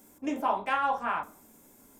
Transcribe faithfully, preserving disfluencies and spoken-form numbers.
หนึ่งสองเก้าค่ะ